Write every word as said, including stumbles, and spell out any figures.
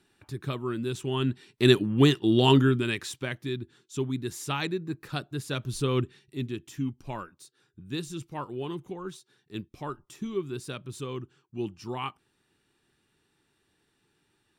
to cover in this one, and it went longer than expected. So we decided to cut this episode into two parts. This is part one, of course, and part two of this episode will drop